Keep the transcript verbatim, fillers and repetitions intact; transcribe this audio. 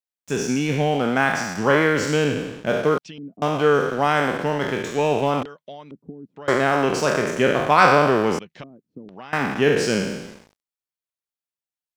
This Nieholm and Max Greyersman at thirteen under. Ryan McCormick at twelve under. On the course right now, looks like it's Gibson. five under was the cut. So Ryan Gibson